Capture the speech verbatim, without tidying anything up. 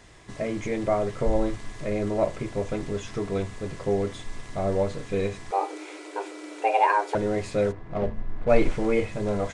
Adrian by The Calling. Um, a lot of people I think were struggling with the chords. I was at first, but I've figured it out anyway, so I'll play it for you and then I'll